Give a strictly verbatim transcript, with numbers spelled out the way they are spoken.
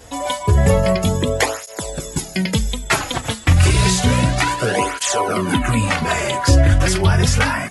Lips on the greenbacks, that's what it's like.